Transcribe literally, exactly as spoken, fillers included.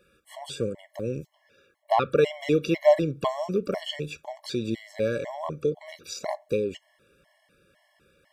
funcione. Então, dá para ir meio que limpando para a gente, como se diz, é um pouco de estratégia.